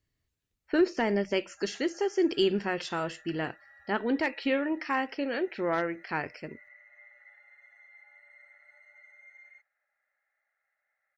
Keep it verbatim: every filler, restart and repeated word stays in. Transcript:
Fünf seiner sechs Geschwister sind ebenfalls Schauspieler, darunter Kieran Culkin und Rory Culkin.